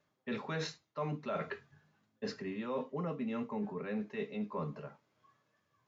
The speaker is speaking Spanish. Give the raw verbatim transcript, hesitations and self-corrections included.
El juez Tom Clark escribió una opinión concurrente en contra.